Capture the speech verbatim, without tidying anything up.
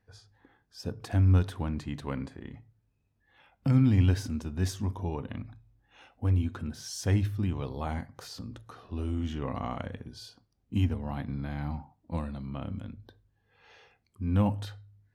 September twenty twenty. Only listen to this recording when you can safely relax and close your eyes, either right now or in a moment. Not